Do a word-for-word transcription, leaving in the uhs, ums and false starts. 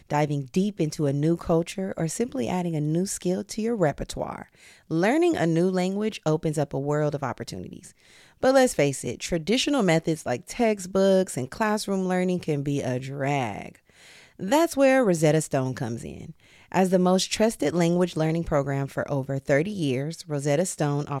diving deep into a new culture, or simply adding a new skill to your repertoire. Learning a new language opens up a world of opportunities. But let's face it, traditional methods like textbooks and classroom learning can be a drag. That's where Rosetta Stone comes in. As the most trusted language learning program for over thirty years, Rosetta Stone offers